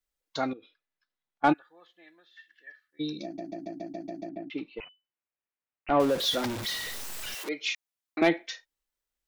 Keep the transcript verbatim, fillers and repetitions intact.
tunnel. And the host name is Jeffrey and T K. Now let's run it. Which connect